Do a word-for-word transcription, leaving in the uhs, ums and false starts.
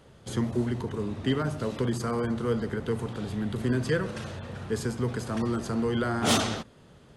Público-productiva, está autorizado dentro del decreto de fortalecimiento financiero. Ese es lo que estamos lanzando hoy la